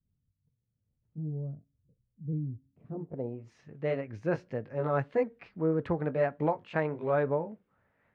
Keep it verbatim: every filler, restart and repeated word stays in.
for these companies that existed. And I think we were talking about Blockchain Global